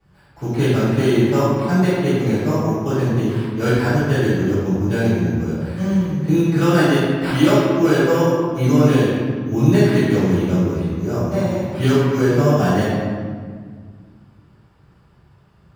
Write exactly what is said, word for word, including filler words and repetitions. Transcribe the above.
국회 전체에서 삼백 개 중에서 오 퍼센트 열다섯 석을 무조건 보장이 되는 거예요. 음. 그 그러나 이제 지역구에서 인원을 못 냈을 경우 이런 것이고요. 네. 지역구에서 만약